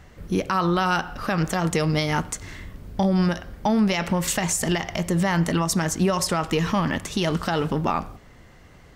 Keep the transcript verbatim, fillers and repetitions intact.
Alla skämtar alltid om mig att om, om vi är på en fest eller ett event eller vad som helst, jag står alltid i hörnet helt själv och bara